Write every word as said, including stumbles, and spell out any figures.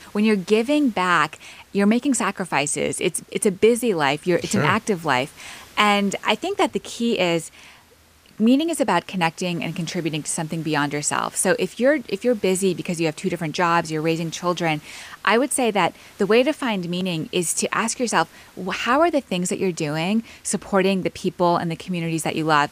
When you're giving back, you're making sacrifices. It's it's a busy life. You're, it's sure. an active life. And I think that the key is meaning is about connecting and contributing to something beyond yourself. So if you're if you're busy because you have two different jobs, you're raising children, I would say that the way to find meaning is to ask yourself, how are the things that you're doing supporting the people and the communities that you love?